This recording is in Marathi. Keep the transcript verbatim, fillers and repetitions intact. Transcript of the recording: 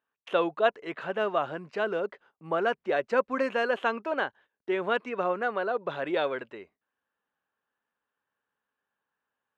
चौकात एखादा वाहन चालक मला त्याच्या पुढे जायला सांगतो ना, तेव्हा ती भावना मला भारी आवडते.